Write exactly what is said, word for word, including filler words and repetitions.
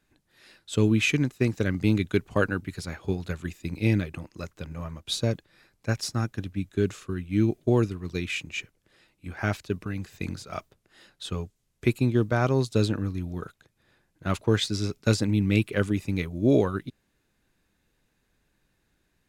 So we shouldn't think that I'm being a good partner because I hold everything in. I don't let them know I'm upset. That's not going to be good for you or the relationship. You have to bring things up. So picking your battles doesn't really work. Now, of course, this doesn't mean make everything a war.